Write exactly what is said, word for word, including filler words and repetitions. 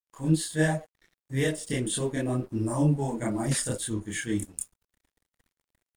Kunstwerk wird dem sogenannten Naumburger Meister zugeschrieben.